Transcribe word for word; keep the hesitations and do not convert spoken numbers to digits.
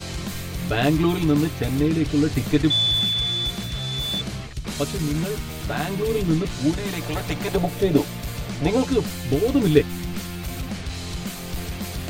ബാംഗ്ലൂരിൽ നിന്ന് ചെന്നൈയിലേക്കുള്ള ടിക്കറ്റ്, പക്ഷെ നിങ്ങൾ ബാംഗ്ലൂരിൽ നിന്ന് പൂനെയിലേക്കുള്ള ടിക്കറ്റ് ബുക്ക് ചെയ്തു. നിങ്ങൾക്ക് ബോധമില്ലേ?